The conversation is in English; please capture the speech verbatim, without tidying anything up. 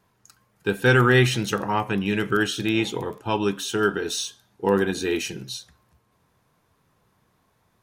The federations are often universities or public service organizations.